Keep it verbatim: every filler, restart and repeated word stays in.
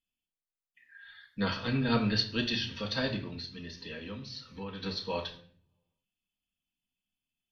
Nach Angaben des britischen Verteidigungsministeriums wurde das Wort